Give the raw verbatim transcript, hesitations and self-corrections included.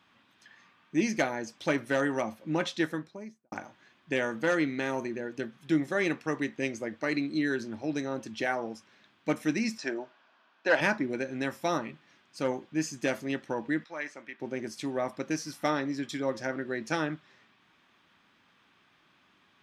These guys play very rough, much different play style. They are very mouthy. They're, they're doing very inappropriate things like biting ears and holding on to jowls. But for these two, they're happy with it and they're fine. So this is definitely appropriate play. Some people think it's too rough, but this is fine. These are two dogs having a great time.